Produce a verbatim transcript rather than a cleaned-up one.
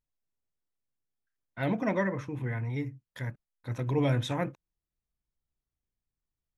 انا ممكن اجرب اشوفه يعني ايه ك... كتجربه يعني بصراحه.